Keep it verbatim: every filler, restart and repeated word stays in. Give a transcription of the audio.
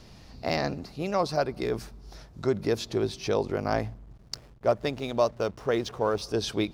And he knows how to give good gifts to his children. I got thinking about the praise chorus this week